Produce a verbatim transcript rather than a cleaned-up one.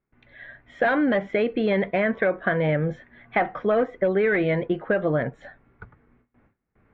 Some Messapian anthroponyms have close Illyrian equivalents.